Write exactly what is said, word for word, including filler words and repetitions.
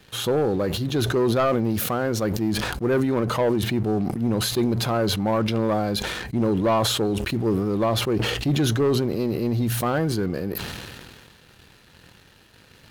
soul. Like, he just goes out and he finds like these, whatever you want to call these people, you know, stigmatized, marginalized, you know, lost souls, people of the lost way. He just goes in and, and he finds them. And